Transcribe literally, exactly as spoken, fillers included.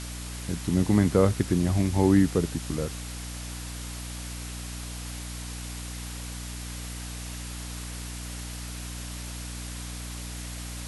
Eh, tú me comentabas que tenías un hobby particular.